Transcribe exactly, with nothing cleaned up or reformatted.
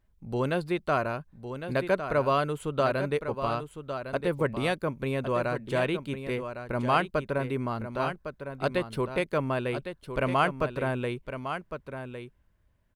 bonus ਦੀ ਧਾਰਾ ਨਕਦ ਪ੍ਰਵਾਹ ਨੂੰ ਸੁਧਾਰਨ ਦੇ ਉਪਾਅ ਅਤੇ ਵੱਡੀਆਂ ਕੰਪਨੀਆਂ ਦੁਆਰਾ ਜਾਰੀ ਕੀਤੇ ਪ੍ਰਮਾਣ ਪੱਤਰਾਂ ਦੀ ਮਾਨਤਾ ਅਤੇ ਛੋਟੇ ਕੰਮਾਂ ਲਈ ਪ੍ਰਮਾਣ ਪੱਤਰਾਂ ਲਈ